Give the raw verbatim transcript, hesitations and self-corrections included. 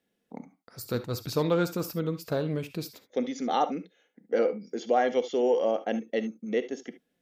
Hast du etwas Besonderes, das du mit uns teilen möchtest? Von diesem Abend, äh, es war einfach so äh, ein, ein nettes Ge